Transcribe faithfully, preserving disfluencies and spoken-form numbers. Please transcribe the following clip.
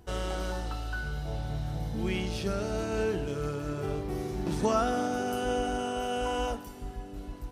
Oui, je le vois.